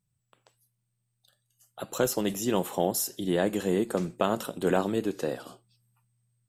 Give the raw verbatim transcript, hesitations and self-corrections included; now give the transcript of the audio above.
Après son exil en France, il est agréé comme peintre de l'Armée de terre.